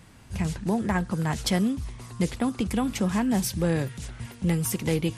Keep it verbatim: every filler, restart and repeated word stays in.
ខាងត្បូងដើមកំណើតចិននៅក្នុងទីក្រុង Johannesburg និងសេចក្តីរាយ